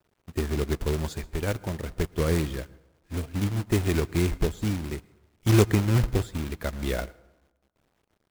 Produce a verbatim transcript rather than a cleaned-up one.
desde lo que podemos esperar con respecto a ella, los límites de lo que es posible y lo que no es posible cambiar.